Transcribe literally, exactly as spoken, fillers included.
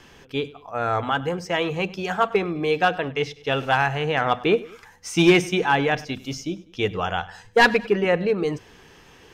के माध्यम से आई हैं कि यहाँ पे मेगा कंटेस्ट चल रहा है यहाँ पे C S C I R C T C के द्वारा। यहाँ पे क्लियरली मेंशन